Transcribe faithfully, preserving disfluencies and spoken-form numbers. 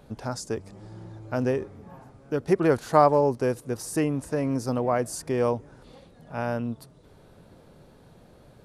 Fantastic. And they, they're people who have travelled, they've, they've seen things on a wide scale, and